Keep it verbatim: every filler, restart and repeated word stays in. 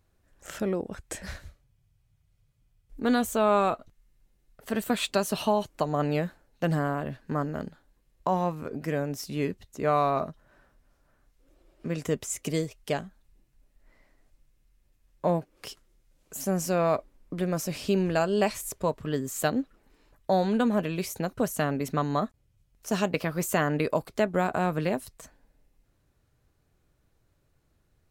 Förlåt. Men alltså, för det första så hatar man ju den här mannen. Avgrundsdjupt. Jag vill typ skrika. Och sen så blir man så himla less på polisen. Om de hade lyssnat på Sandys mamma så hade kanske Sandy och Deborah överlevt.